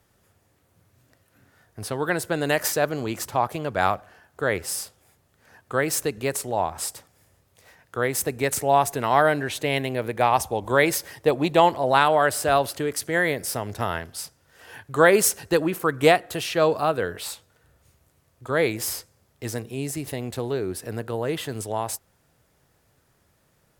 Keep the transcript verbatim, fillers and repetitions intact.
And so we're going to spend the next seven weeks talking about grace. Grace that gets lost. Grace that gets lost in our understanding of the gospel. Grace that we don't allow ourselves to experience sometimes. Grace that we forget to show others. Grace is an easy thing to lose, and the Galatians lost.